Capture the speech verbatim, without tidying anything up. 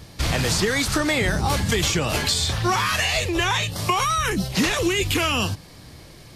and the series premiere of Fish Hooks. Friday night fun! Here we come!